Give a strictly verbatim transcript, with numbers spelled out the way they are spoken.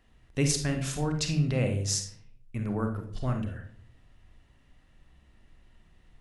They spent fourteen days in the work of plunder.